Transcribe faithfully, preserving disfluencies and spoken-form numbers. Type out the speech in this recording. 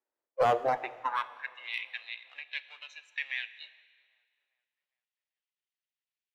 রাজনৈতিক প্রভাব খাটিয়ে এখানে অনেকটা কোটা সিস্টেমে আর কি